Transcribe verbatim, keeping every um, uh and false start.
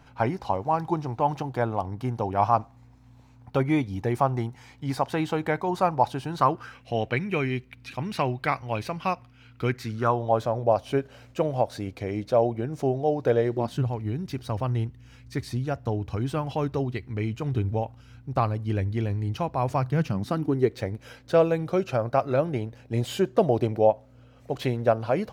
喺台灣觀眾當中嘅能見度有限。對於異地訓練，二十四歲嘅高山滑雪選手何炳睿感受格外深刻。佢自幼愛上滑雪，中學時期就遠赴奧地利滑雪學院接受訓練，即使一度腿傷開刀亦未中斷過。但係二零二零年初爆發嘅一場新冠疫情就令佢長達兩年連雪都冇掂過。目前人喺台